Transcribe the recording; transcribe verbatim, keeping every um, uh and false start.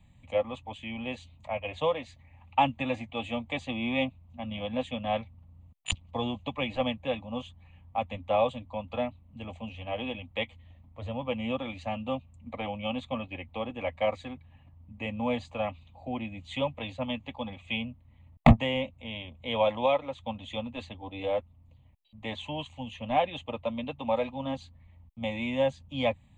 identificar los posibles agresores ante la situación que se vive a nivel nacional, producto precisamente de algunos atentados en contra de los funcionarios del IMPEC. Pues hemos venido realizando reuniones con los directores de la cárcel de nuestra jurisdicción, precisamente con el fin de eh, evaluar las condiciones de seguridad de sus funcionarios, pero también de tomar algunas medidas y acciones